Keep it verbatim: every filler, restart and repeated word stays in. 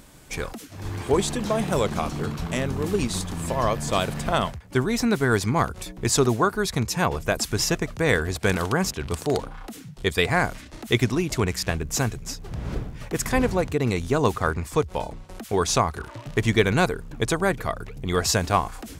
Chill. Hoisted by helicopter and released far outside of town. The reason the bear is marked is so the workers can tell if that specific bear has been arrested before. If they have, it could lead to an extended sentence. It's kind of like getting a yellow card in football or soccer. If you get another, it's a red card and you are sent off.